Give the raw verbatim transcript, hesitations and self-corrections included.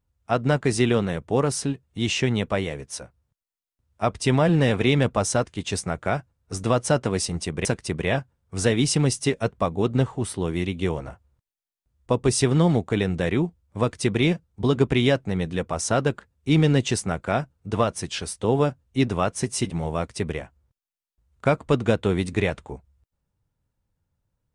Однако зеленая поросль еще не появится. Оптимальное время посадки чеснока с двадцатого сентября с октября в зависимости от погодных условий региона. По посевному календарю в октябре благоприятными для посадок именно чеснока двадцать шестого и двадцать седьмого октября. Как подготовить грядку?